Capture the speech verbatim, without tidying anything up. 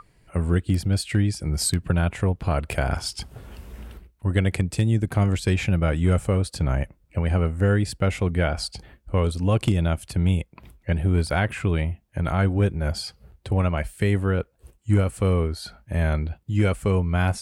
of Ricky's Mysteries and the Supernatural podcast. We're going to continue the conversation about U F Os tonight, and we have a very special guest who I was lucky enough to meet and who is actually an eyewitness to one of my favorite U F Os and U F O mass